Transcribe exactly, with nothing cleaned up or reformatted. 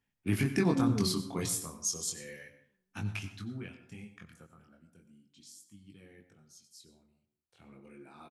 Riflettevo tanto su questo, non so se anche tu e a te è capitato nella vita di gestire transizioni tra un lavoro e l'al